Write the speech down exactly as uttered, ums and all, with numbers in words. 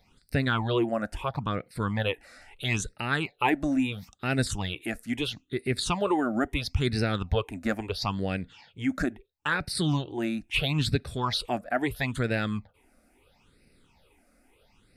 thing I really want to talk about for a minute is I, I believe, honestly, if you just, if someone were to rip these pages out of the book and give them to someone, you could absolutely change the course of everything for them